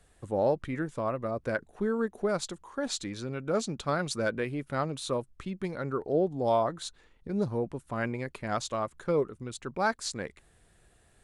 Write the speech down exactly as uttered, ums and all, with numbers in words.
Of all Peter thought about that queer request of Christy's, and a dozen times that day he found himself peeping under old logs in the hope of finding a cast-off coat of Mister Blacksnake.